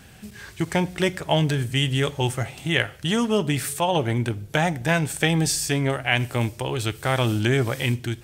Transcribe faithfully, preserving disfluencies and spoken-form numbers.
You can click on the video over here. You will be following the back then famous singer and composer Carl Loewe into